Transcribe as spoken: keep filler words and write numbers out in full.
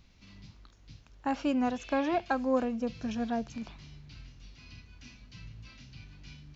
афина расскажи о городе пожиратель